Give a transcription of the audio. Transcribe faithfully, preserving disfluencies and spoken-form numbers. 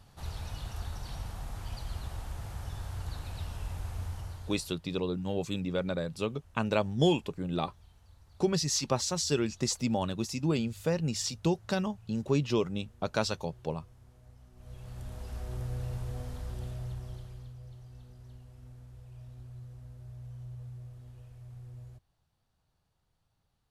questo è il titolo del nuovo film di Werner Herzog, andrà molto più in là. Come se si passassero il testimone, questi due inferni si toccano in quei giorni a casa Coppola.